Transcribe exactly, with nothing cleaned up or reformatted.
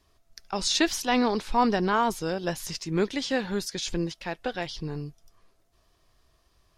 Aus Schiffslänge und Form der Nase lässt sich die mögliche Höchstgeschwindigkeit berechnen.